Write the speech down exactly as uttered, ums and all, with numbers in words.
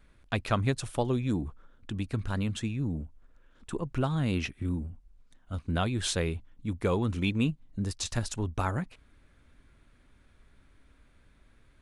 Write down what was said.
I come here to follow you, to be companion to you, to oblige you. And now you say you go and leave me in this detestable barrack?